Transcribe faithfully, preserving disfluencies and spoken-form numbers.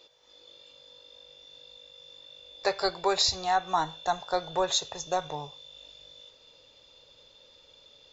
Так как больше не обман, там как больше пиздобол.